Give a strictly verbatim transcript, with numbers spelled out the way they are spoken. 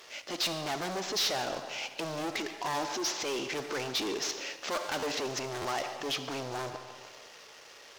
that you never miss a show, and you can also save your brain juice for other things in your life. There's way more